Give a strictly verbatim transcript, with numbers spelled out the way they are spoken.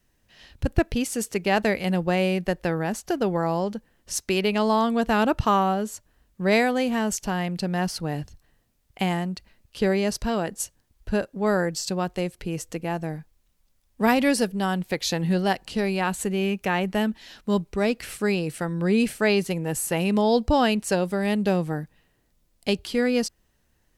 Put the pieces together in a way that the rest of the world, speeding along without a pause, rarely has time to mess with, and curious poets put words to what they've pieced together. Writers of nonfiction who let curiosity guide them will break free from rephrasing the same old points over and over. A curious